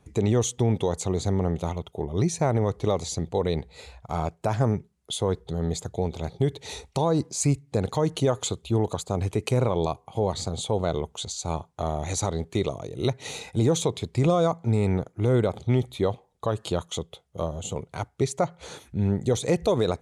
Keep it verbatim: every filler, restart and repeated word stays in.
Sitten jos tuntuu, että se oli semmoinen, mitä haluat kuulla lisää, niin voit tilata sen podin ää, tähän soittimen, mistä kuuntelet nyt. Tai sitten kaikki jaksot julkaistaan heti kerralla H S N-sovelluksessa ää, Hesarin tilaajille. Eli jos olet jo tilaaja, niin löydät nyt jo kaikki jaksot äh, sun appista. Mm, jos et ole vielä